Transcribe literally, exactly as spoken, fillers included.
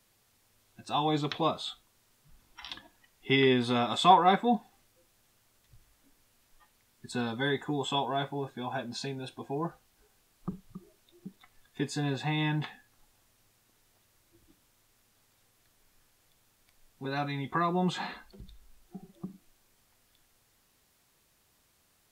It's always a plus. His uh, assault rifle. It's a very cool assault rifle if y'all hadn't seen this before. Fits in his hand without any problems.